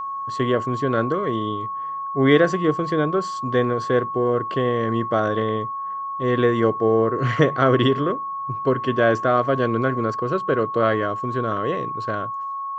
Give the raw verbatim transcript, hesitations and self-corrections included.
seguía funcionando y hubiera seguido funcionando s- de no ser porque mi padre eh, le dio por abrirlo, porque ya estaba fallando en algunas cosas, pero todavía funcionaba bien. O sea,